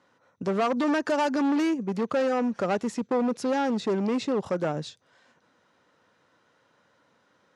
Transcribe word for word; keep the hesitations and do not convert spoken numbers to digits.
דבר דומה קרה גם לי, בדיוק היום. קראתי סיפור מצוין של מישהו חדש.